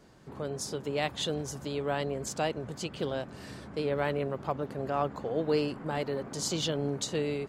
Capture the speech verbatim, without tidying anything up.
Of the actions of the Iranian state, in particular the Iranian Republican Guard Corps, we made a decision to